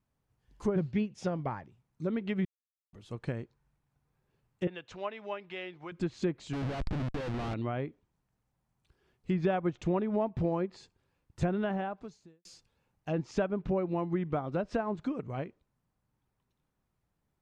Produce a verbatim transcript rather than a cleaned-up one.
Quit. to beat somebody. Let me give you numbers, okay? In the twenty-one games with the Sixers after the deadline, right? He's averaged twenty-one points, ten and a half assists, and seven point one rebounds. That sounds good, right?